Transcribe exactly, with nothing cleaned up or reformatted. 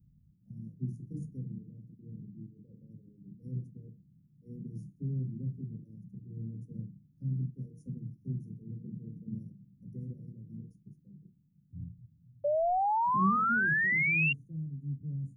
uh, be sophisticated enough to be able to do remote monitoring and management, and is forward-looking enough to be able to contemplate some of the things that they're looking for from a, a data analytics perspective. And this is a strategy for us